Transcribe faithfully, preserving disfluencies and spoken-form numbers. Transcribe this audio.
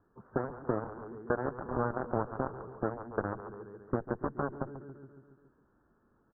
tres nueve ocho seis tres siete siete.